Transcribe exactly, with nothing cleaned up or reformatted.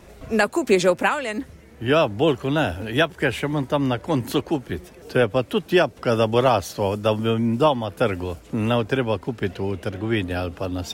Nakup je že opravljen? Ja, bolj ko ne. Jabke še manj tam na koncu kupiti. To je pa tudi jabka, da bo rastvo, da bi jim doma trgo. Ne treba kupiti v trgovini ali pa na